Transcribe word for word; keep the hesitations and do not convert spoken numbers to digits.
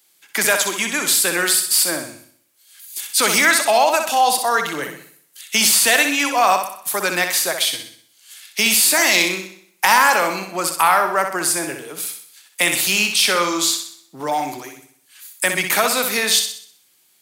Because that's what you do. Sinners sin. So here's all that Paul's arguing. He's setting you up for the next section. He's saying Adam was our representative and he chose wrongly. And because of his